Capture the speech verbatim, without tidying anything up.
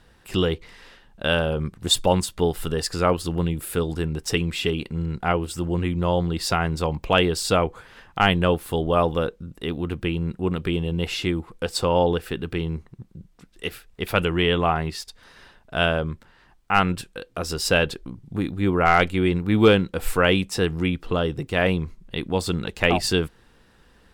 um, responsible for this because I was the one who filled in the team sheet and I was the one who normally signs on players. So I know full well that it would have been wouldn't have been an issue at all if it had been if if I'd have realised. Um, and as I said, we we were arguing. We weren't afraid to replay the game. It wasn't a case oh. of